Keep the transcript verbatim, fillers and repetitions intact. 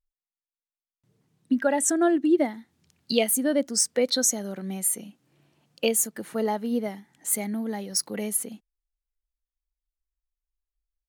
Mi corazón olvida, y asido de tus pechos se adormece. Eso que fue la vida se anubla y oscurece.